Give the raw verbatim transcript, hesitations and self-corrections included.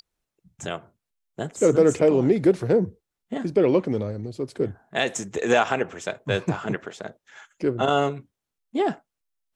So that's he's got a better title than me. Good for him. Yeah. He's better looking than I am, so that's good. That's a hundred percent. That's a hundred percent. Um, yeah.